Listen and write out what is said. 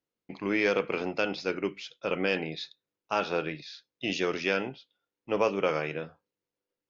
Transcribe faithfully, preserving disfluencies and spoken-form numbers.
incloïa representants de grups armenis, àzeris i georgians, no va durar gaire.